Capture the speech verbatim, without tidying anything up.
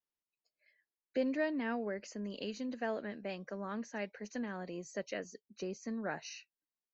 Bindra now works in the Asian Development Bank alongside personalities such as Jason Rush.